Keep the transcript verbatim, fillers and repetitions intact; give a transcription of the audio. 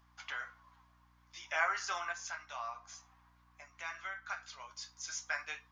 After, the Arizona Sundogs and Denver Cutthroats suspended